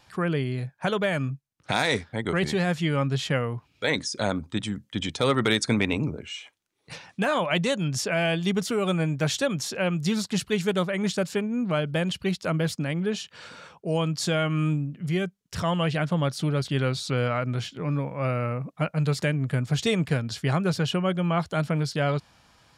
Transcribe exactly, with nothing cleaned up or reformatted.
Crilly. Hello, Ben. Hi. Hi, Gopi. Great to have you on the show. Thanks. Um, did you did you tell everybody it's going to be in English? No, I didn't. Äh, liebe Zuhörerinnen, das stimmt. Ähm, dieses Gespräch wird auf Englisch stattfinden, weil Ben spricht am besten Englisch. Und ähm, wir trauen euch einfach mal zu, dass ihr das äh, understanden könnt, verstehen könnt. Wir haben das ja schon mal gemacht, Anfang des Jahres.